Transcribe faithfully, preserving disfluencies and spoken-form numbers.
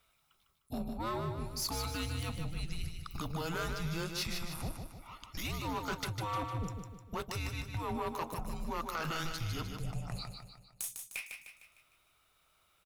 Okuwawo nsonda ennyakubiri nga bw'alangi eyakyenvu naye nga wakati bwako wateereddwawo akakutundu aka langi eya bbululu.